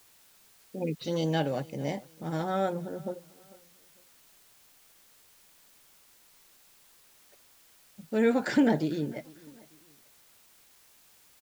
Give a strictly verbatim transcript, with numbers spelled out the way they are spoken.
お家になるわけね。ああ、なるほど。それはかなりいいね。